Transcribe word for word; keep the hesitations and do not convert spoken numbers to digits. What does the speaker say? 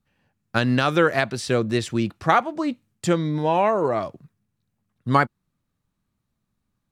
another episode this week, probably tomorrow. My